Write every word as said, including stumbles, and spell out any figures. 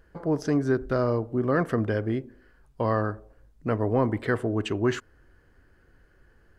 A couple of things that uh, we learned from Debbie are, number one, be careful what you wish